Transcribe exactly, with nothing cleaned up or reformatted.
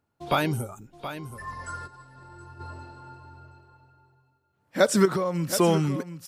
Beim Hören, beim Hören. Herzlich willkommen Herzlich zum willkommen